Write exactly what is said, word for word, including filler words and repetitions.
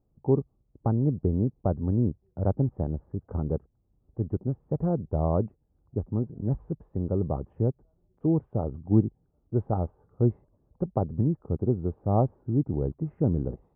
کوٚر پننہِ بیٚنہِ پدمنی رتن سینس سۭتۍ کھاندر تہٕ دٮُ۪تنس سٮ۪ٹھاہ داج یَتھ منز نٮ۪صٕف سِنگل بادشٲہِیت، ژور ساس گُرۍ، زٕ ساس ہَسۍ تہٕ پدمنی خٲطرٕ زٕ ساس سۭتۍ وٲلۍ تہِ شٲمِل ٲسۍ۔